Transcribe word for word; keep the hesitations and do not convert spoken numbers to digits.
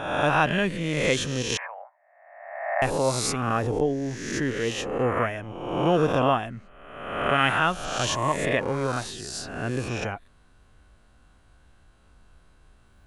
Communication with the or have seen either Ball, Truebridge, or Graham, nor with the Lion. When I have, I shall not forget all your messages, and Little Jack.